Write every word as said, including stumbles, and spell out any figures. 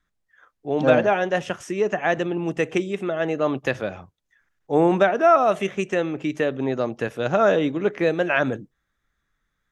ومن بعدها عنده شخصية عدم المتكيف مع نظام التفاهة. ومن بعدها في ختام كتاب نظام التفاهة يقول لك ما العمل.